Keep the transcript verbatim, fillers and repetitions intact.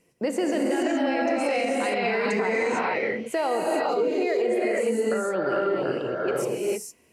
This is another way to say I'm very tired. So the key here is this early. It's